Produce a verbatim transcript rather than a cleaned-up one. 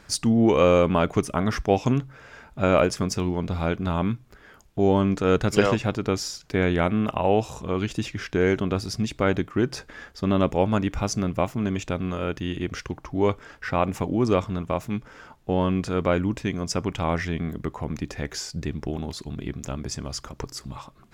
hast du äh, mal kurz angesprochen, äh, als wir uns darüber unterhalten haben. Und äh, tatsächlich ja. hatte das der Jan auch äh, richtig gestellt, und das ist nicht bei The Grid, sondern da braucht man die passenden Waffen, nämlich dann äh, die eben Strukturschaden verursachenden Waffen, und äh, bei Looting und Sabotaging bekommen die Tags den Bonus, um eben da ein bisschen was kaputt zu machen.